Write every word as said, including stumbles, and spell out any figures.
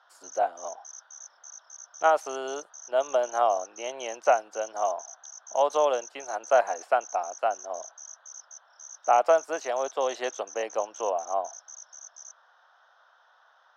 时代哦。那时人们哈年年战争哈，欧洲人经常在海上打战哦。打仗之前会做一些准备工作啊哦。